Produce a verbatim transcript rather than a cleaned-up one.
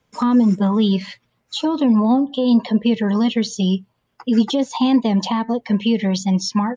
common belief, children won't gain computer literacy if you just hand them tablet computers and smartphones.